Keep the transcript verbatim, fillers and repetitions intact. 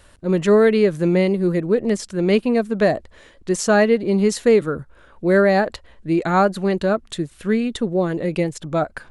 A majority of the men who had witnessed the making of the bet decided in his favor, whereat the odds went up to three to one against Buck.